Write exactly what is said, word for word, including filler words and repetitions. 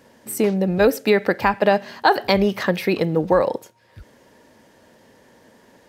consume the most beer per capita of any country in the world.